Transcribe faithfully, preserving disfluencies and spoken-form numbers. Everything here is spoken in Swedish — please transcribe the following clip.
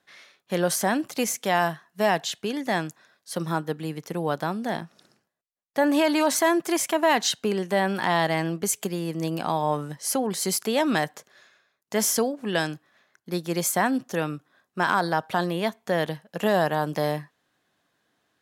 heliocentriska världsbilden som hade blivit rådande. Den heliocentriska världsbilden är en beskrivning av solsystemet där solen ligger i centrum med alla planeter rörande